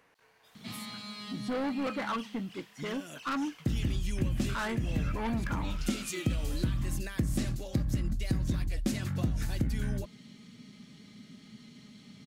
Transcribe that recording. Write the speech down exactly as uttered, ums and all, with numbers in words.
So wurde aus dem Bezirksamt ein Schongau.